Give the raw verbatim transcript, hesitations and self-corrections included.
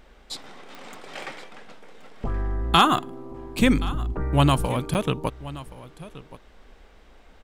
Ah, Kim, one of our turtle bot, one of our turtle bot.